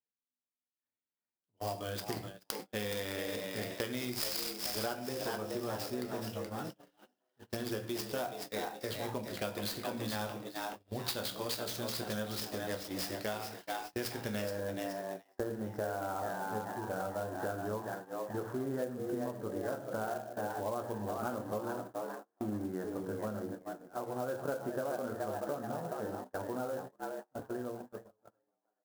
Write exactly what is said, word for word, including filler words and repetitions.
Hombre, es que eh, el tenis grande, por decirlo así, el tenis normal, el tenis de pista eh, es muy complicado. Tienes que combinar muchas cosas, tienes que tener resistencia física, tienes que tener técnica de tirada. Yo, yo fui en autodidacta, jugaba con mi hermano solo, y entonces, bueno, alguna vez practicaba con el frontón, ¿no? Que alguna vez ha salido un